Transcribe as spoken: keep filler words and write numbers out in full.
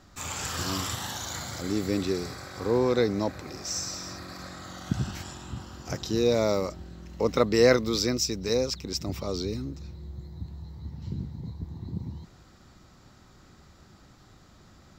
Ali vende Rorainópolis. Aqui é a outra B R duzentos e dez que eles estão fazendo.